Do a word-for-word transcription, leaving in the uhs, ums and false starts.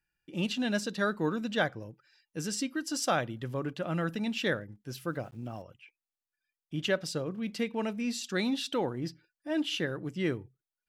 The ancient and esoteric Order of the Jackalope is a secret society devoted to unearthing and sharing this forgotten knowledge. Each episode, we take one of these strange stories and share it with you.